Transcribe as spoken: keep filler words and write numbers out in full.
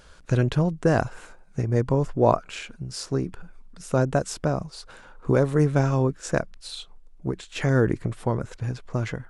that until death they may both watch and sleep beside that spouse who every vow accepts, which charity conformeth to his pleasure.